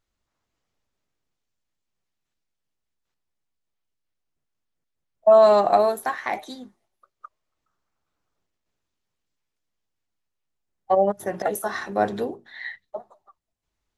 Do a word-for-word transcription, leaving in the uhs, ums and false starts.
اه اه صح اكيد. اه تصدقي صح برضو.